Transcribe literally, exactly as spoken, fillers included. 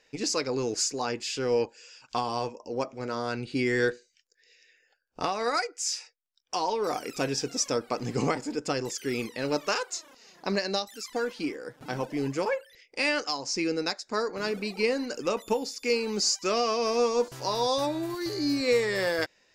Just like a little slideshow of what went on here. Alright. Alright. I just hit the start button to go back to the title screen. And with that, I'm going to end off this part here. I hope you enjoyed. And I'll see you in the next part when I begin the post-game stuff. Oh, yeah.